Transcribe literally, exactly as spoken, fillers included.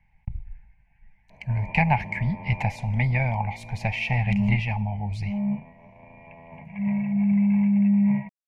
Le canard cuit est à son meilleur lorsque sa chair est légèrement rosée.